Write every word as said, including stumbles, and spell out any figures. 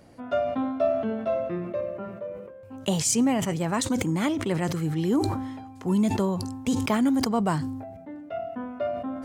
Ε, σήμερα θα διαβάσουμε την άλλη πλευρά του βιβλίου, που είναι το «Τι κάνω με τον μπαμπά».